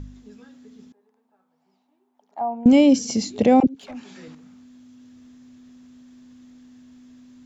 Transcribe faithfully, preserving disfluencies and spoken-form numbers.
а у меня есть сестренки